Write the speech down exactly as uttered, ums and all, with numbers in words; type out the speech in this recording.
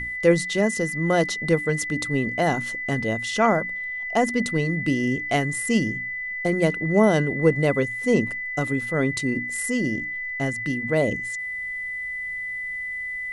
there's just as much difference between F and F sharp as between B and C, and yet one would never think of referring to C as B raised.